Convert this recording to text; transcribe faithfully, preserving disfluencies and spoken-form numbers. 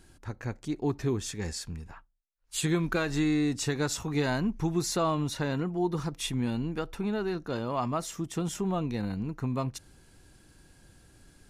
박학기 오태호 씨가 했습니다. 지금까지 제가 소개한 부부싸움 사연을 모두 합치면 몇 통이나 될까요? 아마 수천 수만 개는 금방